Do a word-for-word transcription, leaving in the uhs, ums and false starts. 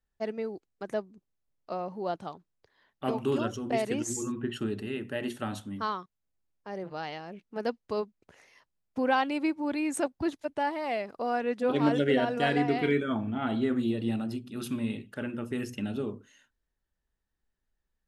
शहर में हु- मतलब अ, हुआ था। अब टोक्यो दो हज़ार चौबीस के पेरिस। जो ओलंपिक्स हुए थे पेरिस फ्रांस में। हाँ। अरे वाह यार, मतलब प- पुरानी भी पूरी सब कुछ पता है, और जो अरे हाल मतलब यार फिलहाल तैयारी वाला तो कर है। ही रहा हूँ ना, ये भी हरियाणा जी की उसमें करंट अफेयर्स थी ना जो।